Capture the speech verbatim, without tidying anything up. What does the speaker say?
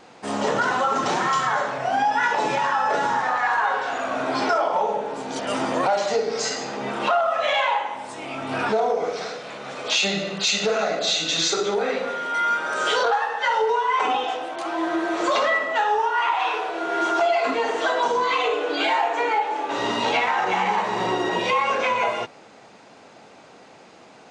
No, I didn't. Who did? No, she, she died. She just slipped away. Slipped away? Slipped away? She didn't just slip away. You did. You did.